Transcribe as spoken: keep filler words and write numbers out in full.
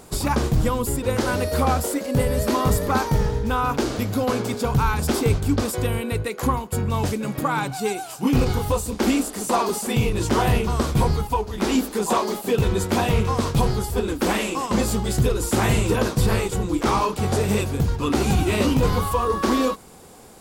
You don't see that line of cars sitting at his mom's spot? Nah, then go and get your eyes checked. You been staring at that chrome too long in them projects. We looking for some peace, cause all we're seeing is rain. Hoping for relief, cause all we feeling is pain. Hope is feeling vain, misery still the same. That'll change when we all get to heaven, believe that. We looking for the real